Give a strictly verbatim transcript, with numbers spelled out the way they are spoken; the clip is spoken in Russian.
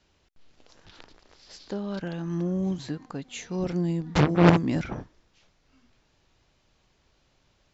старая музыка черный бумер